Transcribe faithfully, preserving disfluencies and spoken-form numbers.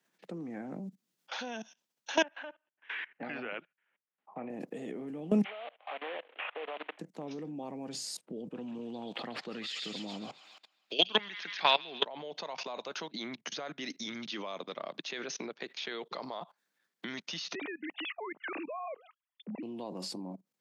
Ya. Yani, güzel. Hani e, öyle olunca hani işte ben bir tık daha böyle Marmaris, Bodrum, Muğla o tarafları istiyorum abi. Bodrum bir tık pahalı olur ama o taraflarda çok in, güzel bir inci vardır abi. Çevresinde pek şey yok ama müthiş değil. Müthiş koyduğunda abi. Bunda adası mı?